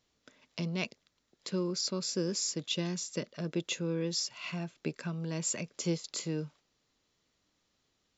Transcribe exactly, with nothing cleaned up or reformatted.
Anecdotal sources suggest that arbitrators have become less active too.